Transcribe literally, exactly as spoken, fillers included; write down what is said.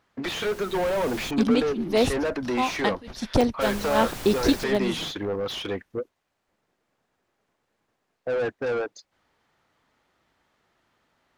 Bir süredir de oynamadım. Şimdi böyle West şeyler de değişiyor. Harita, haritayı değiştiriyorlar sürekli. Evet evet.